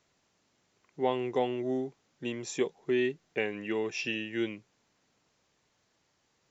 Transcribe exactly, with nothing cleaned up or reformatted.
Wang Gungwu Lim Seok Hui and Yeo Shih Yun